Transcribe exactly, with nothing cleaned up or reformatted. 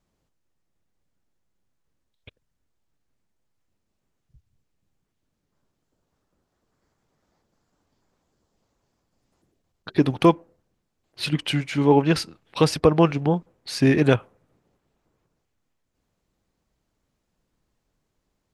Ok, donc toi, celui que tu, tu veux revenir, c'est- principalement du moins, c'est Ena.